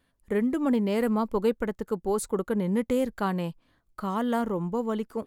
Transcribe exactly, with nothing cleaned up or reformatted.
ரெண்டு மணி நேரமா புகைப்படத்துக்கு போஸ் கொடுக்க நின்னுட்டே இருக்கானே, கால்லாம் ரொம்ப வலிக்கும்.